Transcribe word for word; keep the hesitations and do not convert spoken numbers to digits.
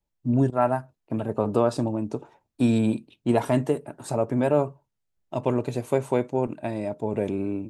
muy rara que me recordó a ese momento. Y, y la gente, o sea, lo primero a por lo que se fue fue por, eh, a por el,